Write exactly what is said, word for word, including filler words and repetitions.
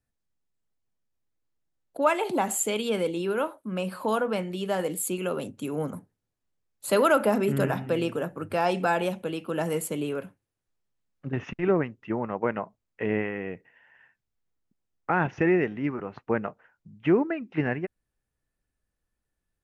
¿Cuál es la serie de libros mejor vendida del siglo veintiuno? Seguro que has visto las Mm, películas, porque hay varias películas de ese libro. del siglo veintiuno. Bueno, eh, ah, serie de libros. Bueno, yo me inclinaría